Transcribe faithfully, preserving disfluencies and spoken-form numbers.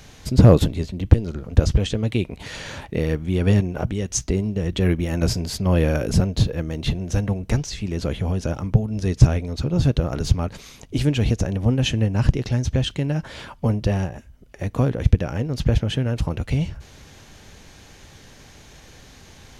ins Haus und hier sind die Pinsel und das Splash immer gegen. Äh, wir werden ab jetzt in äh, Jerry B. Andersons neue Sandmännchen-Sendung ganz viele solche Häuser am Bodensee zeigen und so. Das wird dann alles mal. Ich wünsche euch jetzt eine wunderschöne Nacht, ihr kleinen Splash-Kinder, und äh, keult euch bitte ein und splash mal schön ein Freund, okay?